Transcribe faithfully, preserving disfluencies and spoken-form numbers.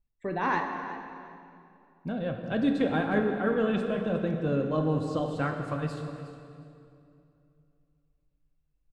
for that. No, yeah, I do too. I, I, I really respect that. I think the level of self-sacrifice